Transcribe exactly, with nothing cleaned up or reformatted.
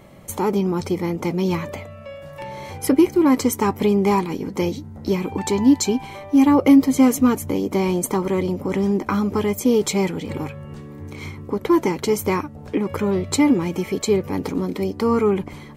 Asta din motive întemeiate. Subiectul acesta prindea la iudei, iar ucenicii erau entuziasmați de ideea instaurării în curând a împărăției cerurilor. Cu toate acestea, lucrul cel mai dificil pentru Mântuitorul